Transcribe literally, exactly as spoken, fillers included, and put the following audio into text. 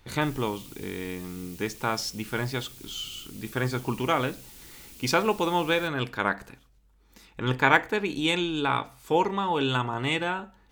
ejemplos eh, de estas diferencias, diferencias culturales, quizás lo podemos ver en el carácter. En el carácter y en la forma o en la manera